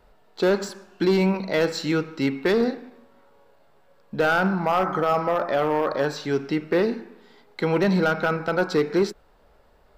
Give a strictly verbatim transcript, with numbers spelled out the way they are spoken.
Text blank as you type dan mark grammar error as you type. Kemudian hilangkan tanda checklist.